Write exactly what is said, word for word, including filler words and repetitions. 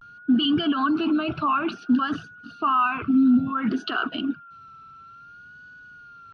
Being alone with my thoughts was far more disturbing.